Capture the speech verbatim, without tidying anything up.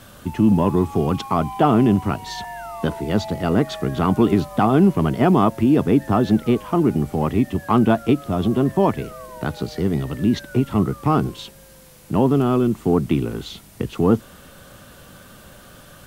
The two model Fords are down in price. The Fiesta L X, for example, is down from an M R P of eight thousand eight hundred forty to under eight thousand forty. That's a saving of at least eight hundred pounds. Northern Ireland Ford dealers. It's worth